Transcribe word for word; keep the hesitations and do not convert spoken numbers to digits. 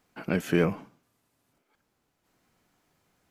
I feel.